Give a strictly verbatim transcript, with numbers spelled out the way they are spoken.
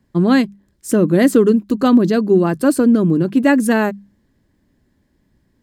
अमय, सगळें सोडून तुका म्हज्या गुवाचोसो नमुनो कित्याक जाय?